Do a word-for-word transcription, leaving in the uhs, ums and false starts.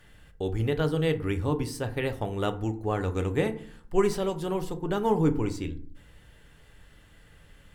অভিনেতাজনে দৃঢ় বিশ্বাসেৰে সংলাপবোৰ কোৱাৰ লগে লগে পৰিচালকজনৰ চকু ডাঙৰ হৈ পৰিছিল।